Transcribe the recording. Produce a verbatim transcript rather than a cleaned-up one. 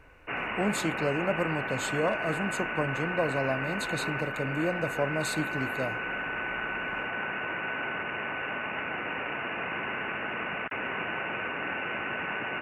Un cicle d'una permutació és un subconjunt dels elements que s'intercanvien de forma cíclica.